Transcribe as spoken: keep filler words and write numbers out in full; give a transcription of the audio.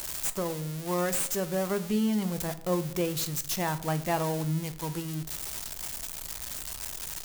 It's the worst I've ever been in with an audacious chap like that old Nickleby.